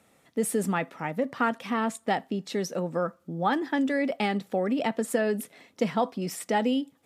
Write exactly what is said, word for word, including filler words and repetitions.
This is my private podcast that features over one hundred forty episodes to help you study,